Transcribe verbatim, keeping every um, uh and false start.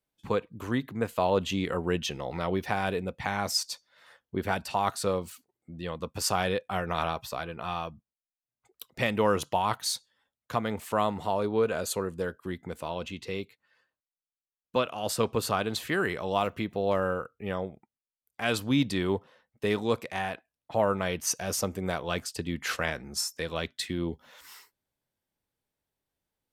put Greek mythology original. Now we've had in the past, we've had talks of, you know, the Poseidon, or not Poseidon, uh, Pandora's box coming from Hollywood as sort of their Greek mythology take, but also Poseidon's Fury. A lot of people are, you know, as we do, they look at Horror Nights as something that likes to do trends. They like to